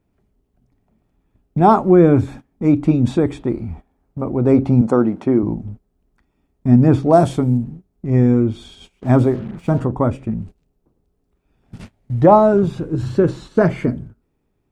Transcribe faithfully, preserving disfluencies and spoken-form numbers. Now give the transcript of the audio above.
Not with eighteen sixty, but with eighteen thirty-two. And this lesson is, has a central question. Does secession